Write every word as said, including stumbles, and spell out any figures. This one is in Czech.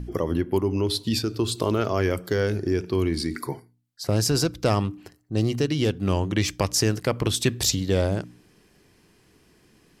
pravděpodobností se to stane a jaké je to riziko. Stále se zeptám, není tedy jedno, když pacientka prostě přijde